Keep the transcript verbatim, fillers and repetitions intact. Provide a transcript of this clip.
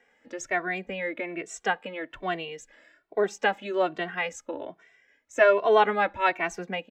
discover anything, you're going to get stuck in your twenties or stuff you loved in high school. So a lot of my podcast was making